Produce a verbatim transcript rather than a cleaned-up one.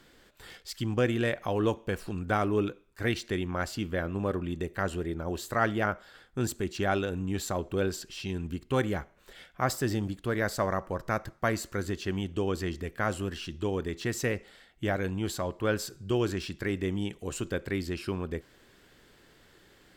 Schimbările au loc pe fundalul creșterii masive a numărului de cazuri în Australia, în special în New South Wales și în Victoria. Astăzi în Victoria s-au raportat paisprezece mii douăzeci de cazuri și două decese, iar în New South Wales douăzeci și trei de mii o sută treizeci și unu de